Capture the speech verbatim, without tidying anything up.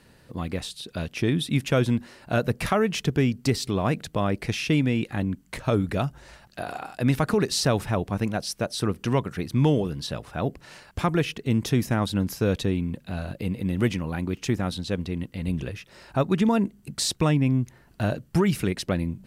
my guests uh, choose. You've chosen uh, The Courage to Be Disliked by Kashimi and Koga. Uh, I mean, if I call it self-help, I think that's that's sort of derogatory. It's more than self-help. Published in two thousand thirteen uh, in, in original language, two thousand seventeen in English. Uh, would you mind explaining, uh, briefly explaining